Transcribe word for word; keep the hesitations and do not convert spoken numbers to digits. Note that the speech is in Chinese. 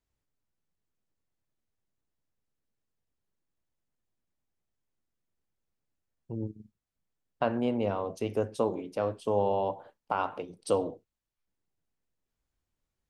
嗯，他念了这个咒语叫做大悲咒。